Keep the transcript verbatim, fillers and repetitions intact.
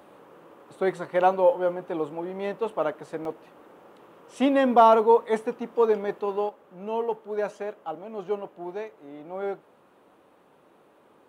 Estoy exagerando obviamente los movimientos para que se note. Sin embargo, este tipo de método no lo pude hacer, al menos yo no pude, y no he